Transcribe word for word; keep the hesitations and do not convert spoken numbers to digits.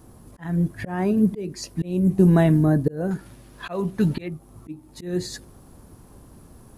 I'm trying to explain to my mother how to get pictures